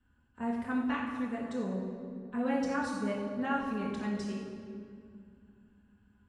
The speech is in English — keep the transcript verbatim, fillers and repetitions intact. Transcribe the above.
I have come back through that door. I went out of it, laughing at twenty.